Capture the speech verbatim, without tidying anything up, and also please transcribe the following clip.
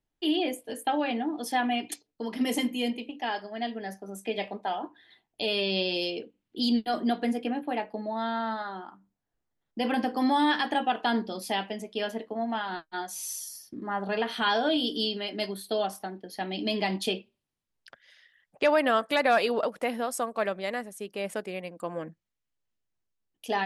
Sí, esto está bueno. O sea, me, como que me sentí identificada como en algunas cosas que ella contaba. Eh, y no, no pensé que me fuera como a, de pronto como a atrapar tanto. O sea, pensé que iba a ser como más, más relajado y, y me, me gustó bastante. O sea, me, me enganché. Qué bueno, claro, y u- ustedes dos son colombianas, así que eso tienen en común. Claro.